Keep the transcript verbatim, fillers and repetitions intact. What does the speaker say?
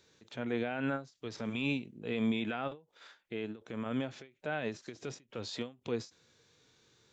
echarle ganas. Pues a mí, en mi lado, eh, lo que más me afecta es que esta situación, pues